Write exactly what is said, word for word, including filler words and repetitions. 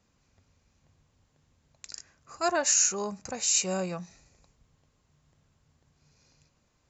хорошо прощаю